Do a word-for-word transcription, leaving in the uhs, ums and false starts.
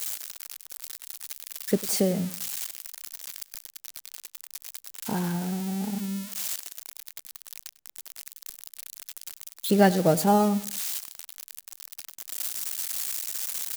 그치. 아. 기가 죽어서?